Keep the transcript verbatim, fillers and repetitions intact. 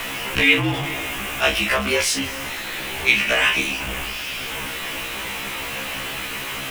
Pero hay que cambiarse el traje.